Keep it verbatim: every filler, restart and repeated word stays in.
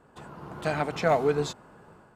to have a chat with us.